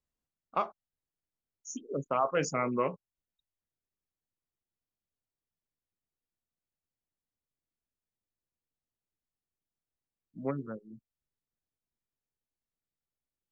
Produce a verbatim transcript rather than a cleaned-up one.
Ah, sí, lo estaba pensando. Muy bien.